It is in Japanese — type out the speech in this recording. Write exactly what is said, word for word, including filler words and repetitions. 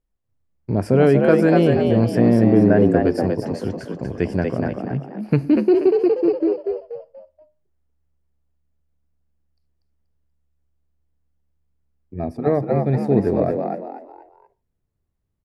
まあ、それを行かずによんせんえんぶん何か別のことをするってこともできなくはないからね。まあ、それは本当にそうではある。